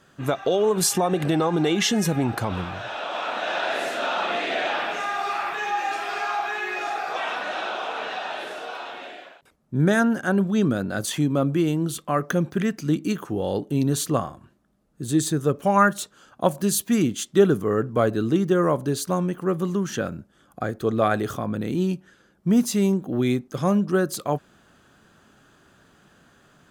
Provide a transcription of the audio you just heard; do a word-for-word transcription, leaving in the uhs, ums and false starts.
that all of Islamic denominations have in common. Men and women as human beings are completely equal in Islam. This is the part of the speech delivered by the leader of the Islamic Revolution, Ayatollah Ali Khamenei, meeting with hundreds of